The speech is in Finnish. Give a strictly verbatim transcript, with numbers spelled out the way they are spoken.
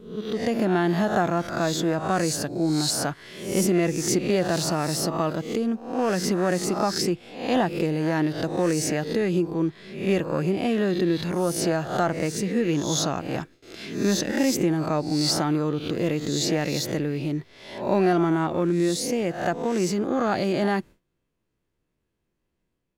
tekemään hätäratkaisuja parissa kunnassa. Esimerkiksi Pietarsaaressa palkattiin puoleksi vuodeksi kaksi eläkkeelle jäänyttä poliisia töihin, kun virkoihin ei löytynyt ruotsia tarpeeksi hyvin osaavia. Myös Kristiinan kaupungissa on jouduttu erityisjärjestelyihin. Ongelmana on myös se, että poliisin ura ei enää